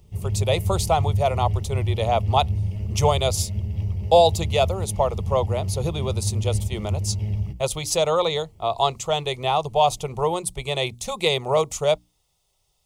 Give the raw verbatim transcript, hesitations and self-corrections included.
For today, first time we've had an opportunity to have Mutt join us all together as part of the program, so he'll be with us in just a few minutes. As we said earlier, uh, on Trending Now, the Boston Bruins begin a two-game road trip